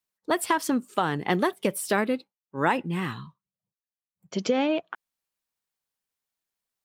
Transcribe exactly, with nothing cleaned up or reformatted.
Let's have some fun and let's get started right now. Today,